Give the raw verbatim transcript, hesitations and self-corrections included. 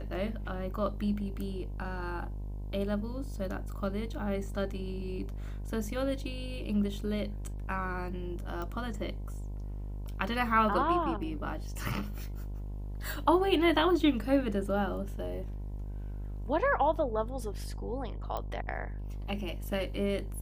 though. I got B B B at A levels, so that's college. I studied sociology, English lit, and uh, politics. I don't know how I got ah. B B B, but I just oh wait, no, that was during COVID as well. So what are all the levels of schooling called there? Okay, so it's